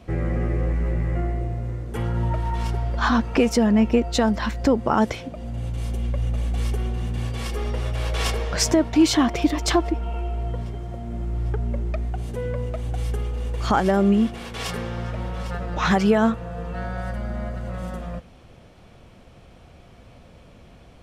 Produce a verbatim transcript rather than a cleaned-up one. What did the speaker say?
आपके जाने के चंद हफ्तों बाद ही उसने अपनी शादी रचा दी। खाला अम्मी, मारिया,